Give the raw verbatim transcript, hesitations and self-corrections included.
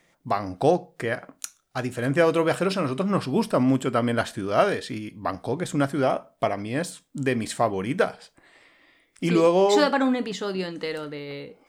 Bangkok, que a, a diferencia de otros viajeros, a nosotros nos gustan mucho también las ciudades. Y Bangkok es una ciudad, para mí es de mis favoritas. Y sí, luego... Eso da para un episodio entero de...